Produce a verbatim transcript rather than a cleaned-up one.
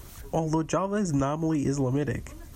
Although Java is nominally Islamitic.